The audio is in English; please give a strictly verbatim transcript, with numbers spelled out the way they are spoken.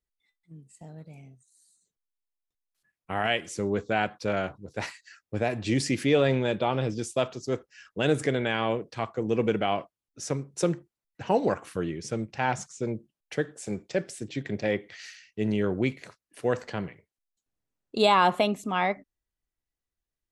And so it is. All right. So with that, uh, with that, with that juicy feeling that Donna has just left us with, Lena's going to now talk a little bit about some some homework for you, some tasks and tricks and tips that you can take in your week forthcoming. Yeah. Thanks, Mark.